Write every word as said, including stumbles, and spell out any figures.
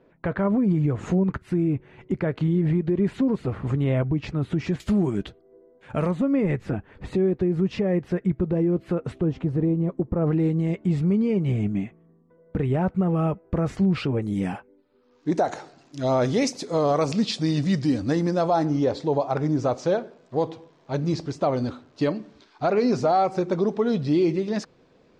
каковы ее функции и какие виды ресурсов в ней обычно существуют. Разумеется, все это изучается и подается с точки зрения управления изменениями. Приятного прослушивания. Итак, есть различные виды наименования слова «организация». Вот одни из представленных тем. Организация – это группа людей, деятельность.